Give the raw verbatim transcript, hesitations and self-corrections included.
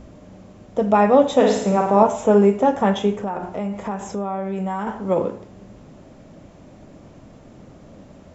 The Bible Church Singapore, Seletar Country Club and Casuarina Road.